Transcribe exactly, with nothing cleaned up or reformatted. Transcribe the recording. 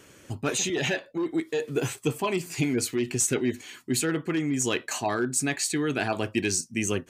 But she, we, we, the, the funny thing this week is that we've we started putting these like cards next to her that have like these these like